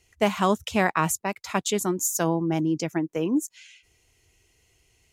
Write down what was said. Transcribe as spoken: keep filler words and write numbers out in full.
The healthcare aspect touches on so many different things.